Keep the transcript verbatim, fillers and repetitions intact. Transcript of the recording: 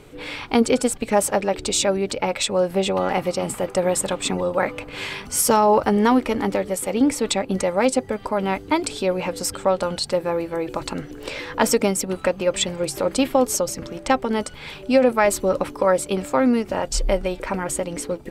And it is because I'd like to show you the actual visual evidence that the reset option will work. So and now we can enter the settings, which are in the right upper corner, and here we have to scroll down to the very very bottom. As you can see, we've got the option Restore Default, so simply tap on it. Your device will of course inform you that uh, the camera settings will be